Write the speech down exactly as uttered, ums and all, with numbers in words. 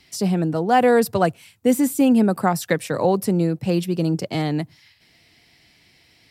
to him in the letters, but like this is seeing him across scripture, old to new, page beginning to end.